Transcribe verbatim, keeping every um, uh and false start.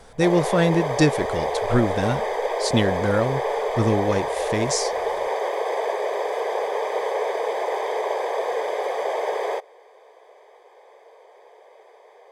"They will find it difficult to prove that," sneered Beryl, with a white face.